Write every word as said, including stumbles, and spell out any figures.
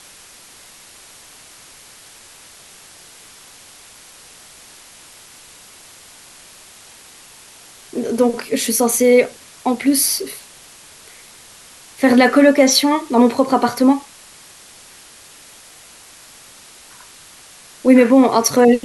Donc, je suis censée en plus faire de la colocation dans mon propre appartement. Oui, mais bon, entre